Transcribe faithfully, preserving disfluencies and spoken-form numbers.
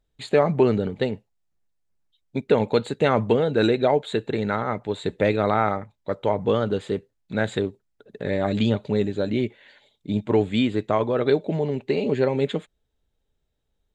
Você tem uma banda, não tem? Então, quando você tem uma banda, é legal pra você treinar, pô, você pega lá com a tua banda, você, né, você é, alinha com eles ali, e improvisa e tal. Agora, eu como não tenho, geralmente eu